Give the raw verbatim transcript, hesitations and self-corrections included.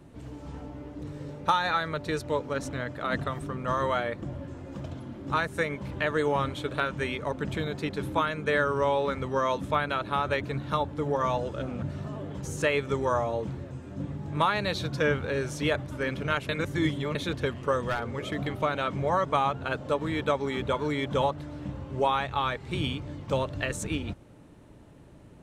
Hi, I'm Mathias Brått-Lesniak. I come from Norway. I think everyone should have the opportunity to find their role in the world, find out how they can help the world and save the world. My initiative is Y E P, the International Enthused Initiative Program, which you can find out more about at w w w dot y i p dot s e.